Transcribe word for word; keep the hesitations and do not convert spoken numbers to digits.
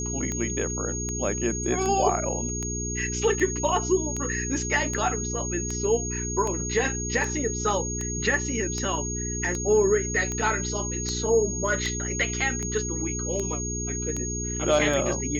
completely different. Like it, it's bro, wild. It's like impossible, bro. This guy got himself in so, bro. Je- Jesse himself, Jesse himself has already that got himself in so much. Like that can't be just a week. Oh my, my goodness, that can't be just a year.